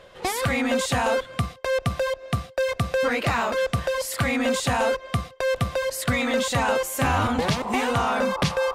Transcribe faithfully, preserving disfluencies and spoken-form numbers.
scream and shout, break out, scream and shout, scream and shout, sound the alarm.